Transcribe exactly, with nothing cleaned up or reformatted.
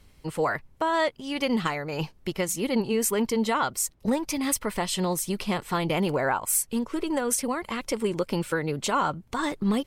for. But you didn't hire me because you didn't use LinkedIn Jobs. LinkedIn has professionals you can't find anywhere else, including those who aren't actively looking for a new job, but might